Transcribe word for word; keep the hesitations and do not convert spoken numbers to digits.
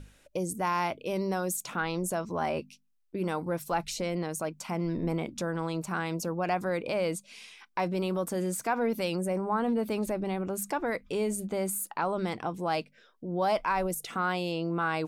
is that in those times of like, you know, reflection, those like ten minute journaling times or whatever it is, I've been able to discover things. And one of the things I've been able to discover is this element of like what I was tying my